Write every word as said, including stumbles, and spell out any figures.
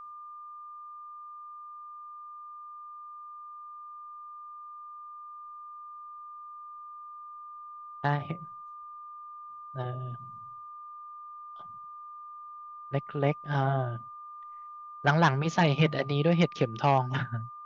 ใช่เออเล็กๆอ่าหลังๆมีใส่เห็ดอันนี้ด้วยเห็ดเข็มทอง